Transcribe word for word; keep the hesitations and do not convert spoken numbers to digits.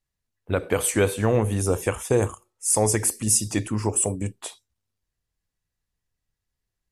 La persuasion vise à faire faire, sans expliciter toujours son but.